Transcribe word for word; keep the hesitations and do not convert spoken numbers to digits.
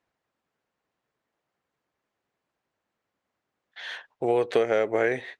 वो तो है भाई।